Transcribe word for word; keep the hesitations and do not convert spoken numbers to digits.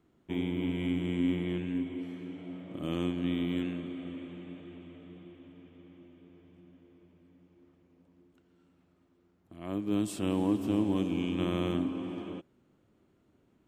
آمين. عبس وتولى